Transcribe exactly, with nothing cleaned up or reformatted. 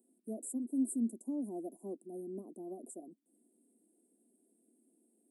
yet something seemed to tell her that help lay in that direction.